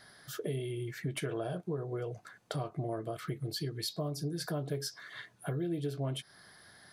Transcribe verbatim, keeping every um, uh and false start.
a future lab where we'll talk more about frequency of response. In this context, I really just want you